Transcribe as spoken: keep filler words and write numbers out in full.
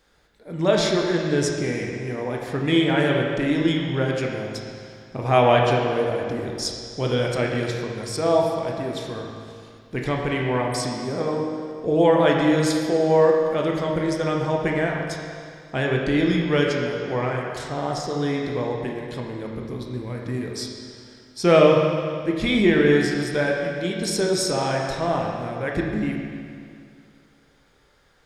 unless you're in this game, you know, like for me, I have a daily regiment of how I generate ideas, whether that's ideas for myself, ideas for the company where I'm C E O, or ideas for other companies that I'm helping out. I have a daily regiment where I am constantly developing and coming up with those new ideas. So the key here is, is that you need to set aside time. Now that could be